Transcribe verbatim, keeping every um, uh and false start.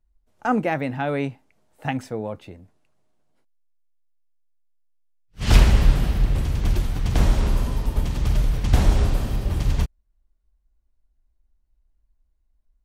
I'm Gavin Hoey. Thanks for watching.